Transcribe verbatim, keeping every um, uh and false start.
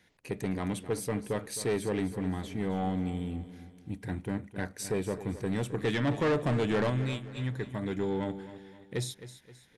que tengamos pues tanto acceso a la información y, y tanto acceso a contenidos, porque yo me acuerdo cuando yo era un niño que cuando yo es,